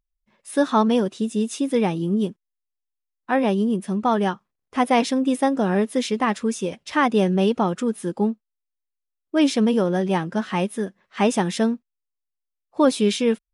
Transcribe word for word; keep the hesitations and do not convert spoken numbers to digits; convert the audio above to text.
丝毫没有提及妻子冉莹莹。而冉莹莹曾爆料，她在生第三个儿子时大出血，差点没保住子宫。为什么有了两个孩子还想生？或许是